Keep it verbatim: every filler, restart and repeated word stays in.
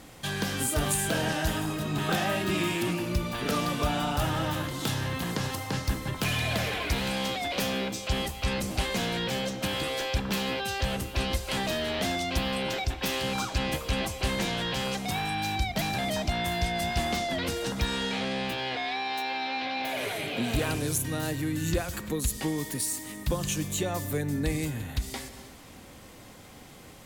За все мені пробач. Я не знаю, як позбутись почуття вини.